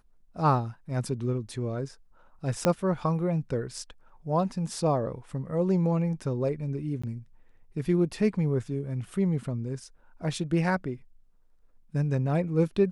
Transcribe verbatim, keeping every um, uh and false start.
"Ah," answered Little Two-Eyes, "I suffer hunger and thirst, want and sorrow, from early morning till late in the evening. If you would take me with you and free me from this, I should be happy." Then the knight lifted